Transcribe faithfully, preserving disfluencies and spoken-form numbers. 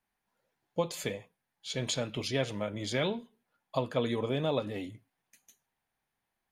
Pot fer, sense entusiasme ni zel, el que li ordena la llei.